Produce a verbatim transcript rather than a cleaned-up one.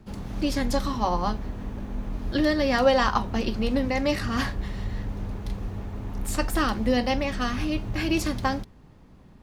ดิฉันจะขอเลื่อนระยะเวลาออกไปอีกนิดนึงได้ไหมคะสักสามเดือนได้ไหมคะให้ให้ดิฉันตั้ง